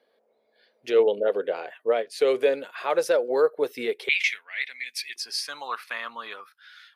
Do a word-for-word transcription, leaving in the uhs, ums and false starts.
Joe will never die. Right. So then how does that work with the acacia, right? I mean, it's it's a similar family of